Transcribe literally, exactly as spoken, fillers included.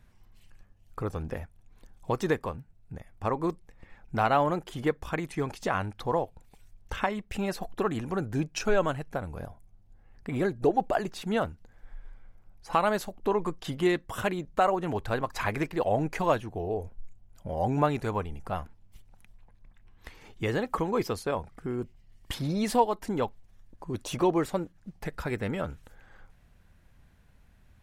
그러던데 어찌됐건 네, 바로 그 날아오는 기계팔이 뒤엉키지 않도록 타이핑의 속도를 일부러 늦춰야만 했다는 거예요. 이걸 너무 빨리 치면 사람의 속도를 그 기계팔이 따라오지 못하지 막 자기들끼리 엉켜가지고 엉망이 돼버리니까. 예전에 그런 거 있었어요. 그 비서 같은 역, 그 직업을 선택하게 되면